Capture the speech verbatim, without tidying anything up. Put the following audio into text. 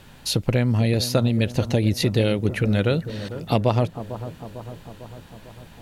Սպրեմ Հայաստանի մեր թղթագիտի դերակցությունները, ապա